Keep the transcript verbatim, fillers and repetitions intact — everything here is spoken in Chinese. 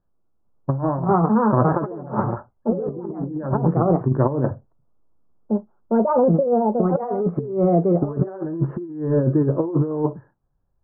哦哦，挺高的，挺高的。嗯，我家人去，我家人去这个，我家人去这个欧洲。